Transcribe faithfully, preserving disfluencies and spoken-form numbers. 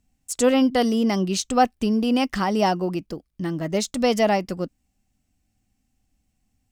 ರೆಸ್ಟೋರೆಂಟಲ್ಲಿ ನಂಗಿಷ್ಟವಾದ್ ತಿಂಡಿನೇ ಖಾಲಿ ಆಗೋಗಿತ್ತು, ನಂಗದೆಷ್ಟ್ ಬೇಜಾರಾಯ್ತು ಗೊತ್ತಾ.